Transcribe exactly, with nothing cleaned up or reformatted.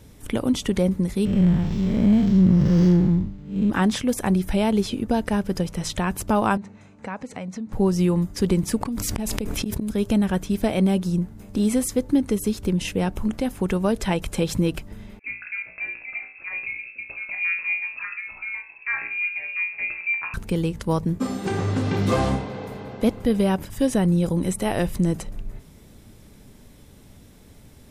und Studenten regen. Im Anschluss an die feierliche Übergabe durch das Staatsbauamt gab es ein Symposium zu den Zukunftsperspektiven regenerativer Energien. Dieses widmete sich dem Schwerpunkt der Photovoltaiktechnik. Gelegt worden. Wettbewerb für Sanierung ist eröffnet.